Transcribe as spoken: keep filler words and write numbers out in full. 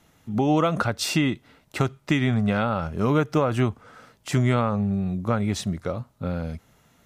뭐랑 같이 곁들이느냐. 이게 또 아주 중요한 거 아니겠습니까? 예.